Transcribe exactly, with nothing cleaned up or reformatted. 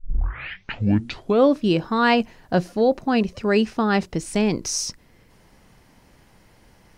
to a twelve-year high of four point three five percent.